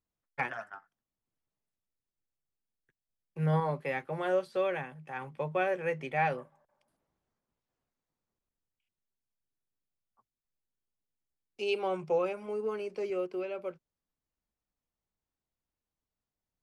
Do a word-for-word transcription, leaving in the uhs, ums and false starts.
Claro, no. No, queda como a dos horas, está un poco retirado. Y Monpó es muy bonito, yo tuve la oportunidad.